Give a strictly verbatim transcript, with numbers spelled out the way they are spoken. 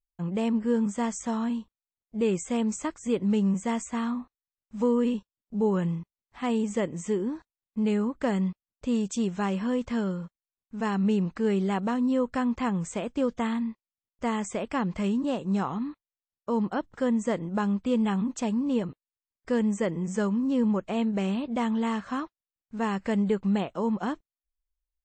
Đem gương ra soi, để xem sắc diện mình ra sao. Vui, buồn, hay giận dữ. Nếu cần, thì chỉ vài hơi thở, và mỉm cười là bao nhiêu căng thẳng sẽ tiêu tan. Ta sẽ cảm thấy nhẹ nhõm. Ôm ấp cơn giận bằng tia nắng chánh niệm. Cơn giận giống như một em bé đang la khóc, và cần được mẹ ôm ấp.